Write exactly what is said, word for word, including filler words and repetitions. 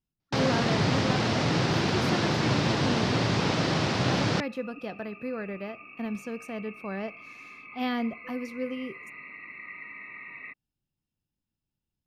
Alright, hello. Thank you so much for taking the time. I haven't read your book yet, but I pre-ordered it, and I'm so excited for it. And I was really